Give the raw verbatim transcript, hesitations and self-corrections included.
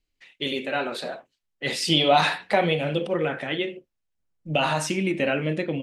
Y literal, o sea, eh, si vas caminando por la calle, vas así literalmente como